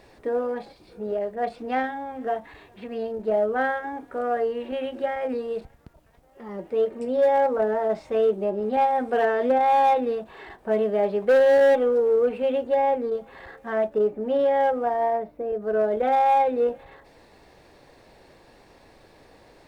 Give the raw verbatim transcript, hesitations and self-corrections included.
Снега сняга, жвингеланко и жиргялись. А ты кмела, сейберня браляли, привяжи беру, жиргяли. А ты кмела, сейброляли.